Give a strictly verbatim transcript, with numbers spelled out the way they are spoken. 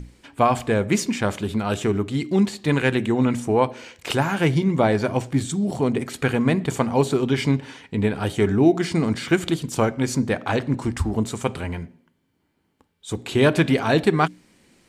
warf der wissenschaftlichen Archäologie und den Religionen vor, klare Hinweise auf Besuche und Experimente von Außerirdischen in den archäologischen und schriftlichen Zeugnissen der alten Kulturen zu verdrängen. So kehrte die alte Macht